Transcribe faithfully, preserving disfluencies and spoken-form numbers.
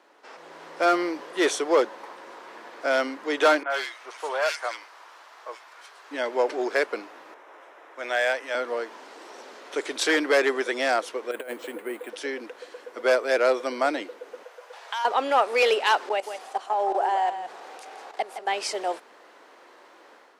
Um, yes, it would. Um, we don't know the full outcome of, you know, what will happen when they are, you know, like, they're concerned about everything else, but they don't seem to be concerned about that other than money. Um, I'm not really up with, with the whole um, information of